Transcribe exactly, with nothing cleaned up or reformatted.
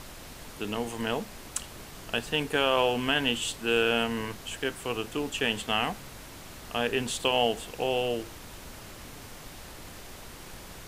the Novamill. I think I'll manage the um, script for the tool change now. I installed all